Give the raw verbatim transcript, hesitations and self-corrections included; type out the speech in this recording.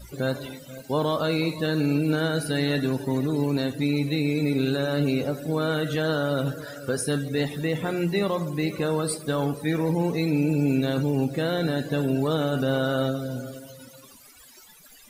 ورأيت الناس يدخلون في دين الله أفواجا فسبح بحمد ربك واستغفره إنه كان توابا.